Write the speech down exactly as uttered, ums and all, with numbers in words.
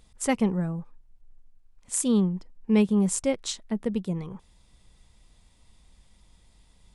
Second row. Seamed, making a stitch at the beginning.